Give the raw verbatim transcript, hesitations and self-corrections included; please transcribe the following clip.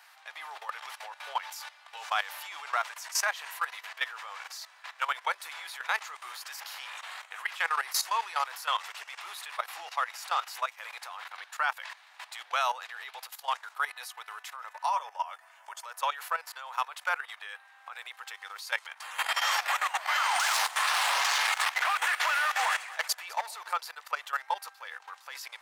and be rewarded with more points. Blow by a few in rapid succession for an even bigger bonus. Knowing when to use your Nitro Boost is key. It regenerates slowly on its own, but can be boosted by foolhardy stunts like heading into oncoming traffic. Do well, and you're able to flaunt your greatness with the return of Autolog, which lets all your friends know how much better you did on any particular segment. X P also comes into play during multiplayer, where placing